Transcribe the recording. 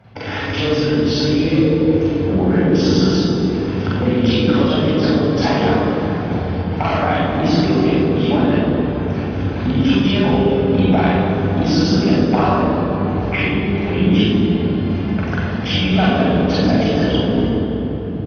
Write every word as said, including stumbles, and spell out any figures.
天子是月，五人之子，累计可算名称蔡阳。二百一十六点一万人，已经接入一百一十四点八万人，均回应性。其余范围正在建设中。